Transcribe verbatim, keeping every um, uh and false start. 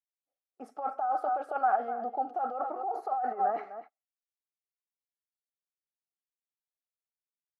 exportar o seu personagem do computador pro console, né?